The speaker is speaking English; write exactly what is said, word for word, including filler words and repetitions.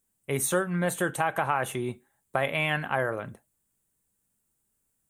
A Certain Mister Takahashi by Anne Ireland.